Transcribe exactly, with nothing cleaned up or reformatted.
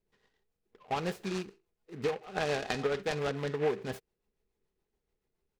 honestly जो Android का environment वो इतना